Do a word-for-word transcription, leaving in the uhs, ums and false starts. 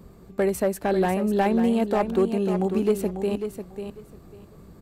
बड़े साइज का lime lime नहीं है तो आप दो तीन नींबू भी ले सकते हैं।